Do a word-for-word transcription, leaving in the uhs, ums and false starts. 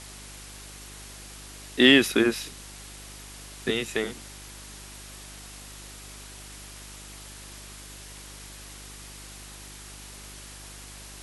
Isso, isso. Sim, sim.